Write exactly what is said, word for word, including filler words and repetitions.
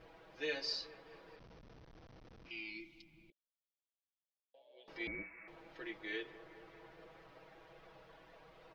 this he would be pretty good.